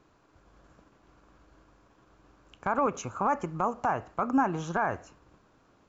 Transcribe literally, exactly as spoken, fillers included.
короче хватит болтать погнали жрать